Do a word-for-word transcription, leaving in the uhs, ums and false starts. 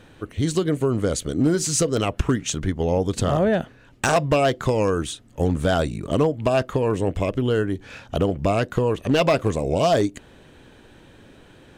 He's looking for investment. And this is something I preach to people all the time. Oh, yeah. I buy cars on value. I don't buy cars on popularity. I don't buy cars. I mean, I buy cars I like.